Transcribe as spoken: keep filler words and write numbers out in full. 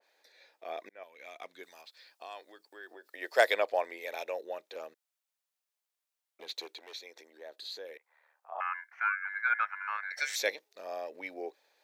Uh, no, uh, I'm good, Miles. Um, we're, we're, we're, you're cracking up on me, and I don't want um, to, to miss anything you have to say. Um, Just a second. Uh, we will